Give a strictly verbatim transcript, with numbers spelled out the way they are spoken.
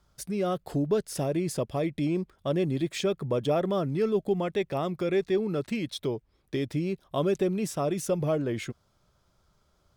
ની આ ખૂબ જ સારી સફાઈ ટીમ અને નિરીક્ષક બજારમાં અન્ય લોકો માટે કામ કરે તેવું નથી ઈચ્છતો, તેથી અમે તેમની સારી સંભાળ લઈશું.